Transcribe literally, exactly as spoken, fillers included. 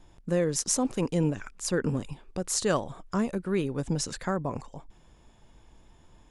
There's something in that, certainly, but still, I agree with Missus Carbuncle.